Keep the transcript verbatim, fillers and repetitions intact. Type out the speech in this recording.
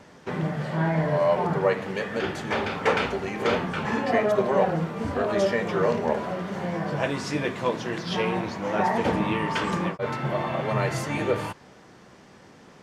uh, with the right commitment to what you believe in, you can change the world, or at least change your own world. So how do you see the culture has changed in the last fifty years? Uh, when I see the